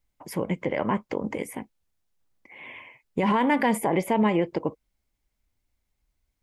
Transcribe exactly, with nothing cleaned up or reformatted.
suunnittelee omat tuntinsa. Ja Hannan kanssa oli sama juttu, kun